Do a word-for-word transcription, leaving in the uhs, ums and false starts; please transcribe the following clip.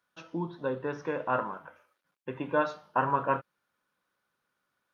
Utz daitezke armak, etikaz armak hartzea.